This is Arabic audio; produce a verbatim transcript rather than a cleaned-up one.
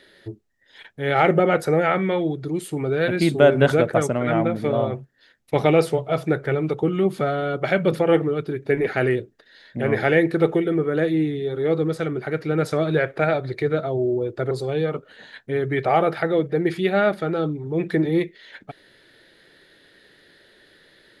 آه، عارف بقى بعد ثانويه عامه ودروس ومدارس اكيد بقى الدخله بتاع ومذاكره ثانويه والكلام ده، عامه ف دي، اه. فخلاص وقفنا الكلام ده كله. فبحب اتفرج من وقت للتاني حاليا. يعني اه. حاليا كده كل ما بلاقي رياضه مثلا من الحاجات اللي انا سواء لعبتها قبل كده او تابع صغير، آه، بيتعرض حاجه قدامي فيها، فانا ممكن ايه